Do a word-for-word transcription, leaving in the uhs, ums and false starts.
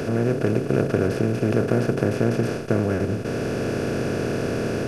media película, pero sí, sí, la pones atención, sí está bueno.